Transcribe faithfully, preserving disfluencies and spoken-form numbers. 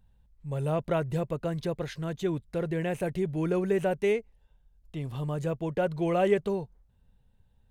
मला प्राध्यापकांच्या प्रश्नाचे उत्तर देण्यासाठी बोलावले जाते तेव्हा माझ्या पोटात गोळा येतो.